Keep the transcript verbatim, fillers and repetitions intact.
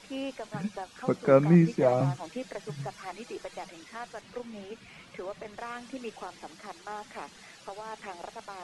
ที่กำลังจะเข้าสู่การพิจารณาของที่ประชุมสภานิติบัญญัติแห่งชาติวันพรุ่งนี้ถือว่าเป็นร่างที่มีความสำคัญมากค่ะเพราะว่าทางรัฐบาล